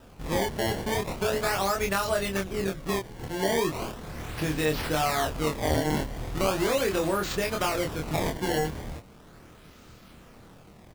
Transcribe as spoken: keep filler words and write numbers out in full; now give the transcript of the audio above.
Telling my army, not letting them even get close to this, uh, this, uh, but really the worst thing about this is